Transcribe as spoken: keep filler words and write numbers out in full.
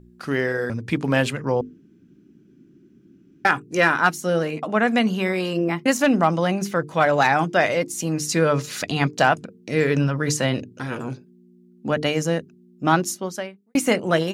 career in the people management role? Yeah, yeah, absolutely. What I've been hearing, it's been rumblings for quite a while, but it seems to have amped up in the recent, I don't know, what day is it? Months, we'll say. Recently,